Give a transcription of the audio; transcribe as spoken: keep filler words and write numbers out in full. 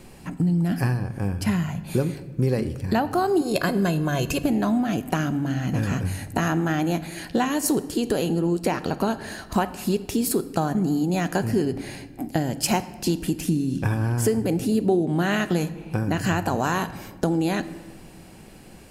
แบบนึงนะใช่แล้วมีอะไรอีกแล้วก็มีอันใหม่ๆที่เป็นน้องใหม่ตามมานะคะตามมาเนี่ยล่าสุดที่ตัวเองรู้จักแล้วก็ฮอตฮิตที่สุดตอนนี้เนี่ยก็คือแชท จี พี ที ซึ่งเป็นที่บูมมากเลยนะคะแต่ว่าตรงเนี้ย